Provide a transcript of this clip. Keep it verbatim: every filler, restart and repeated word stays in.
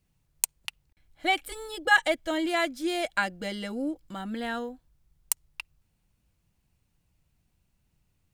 Ɣletinyigba etɔ̃lia dzie agbe le wu mamlɛawo.